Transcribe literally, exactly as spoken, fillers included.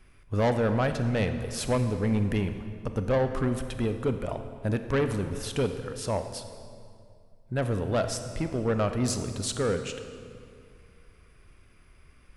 With all their might and main they swung the ringing beam, but the bell proved to be a good bell, and it bravely withstood their assaults. Nevertheless, the people were not easily discouraged.